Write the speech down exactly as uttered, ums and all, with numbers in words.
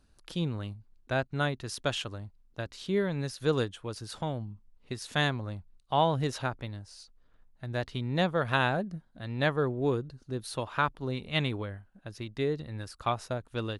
keenly, that night especially, that here in this village was his home, his family, all his happiness, and that he never had and never would live so happily anywhere as he did in this Cossack village.